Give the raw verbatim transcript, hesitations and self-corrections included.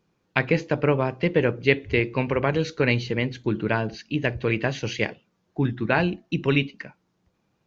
Aquesta prova té per objecte comprovar els coneixements culturals i d'actualitat social, cultural i política.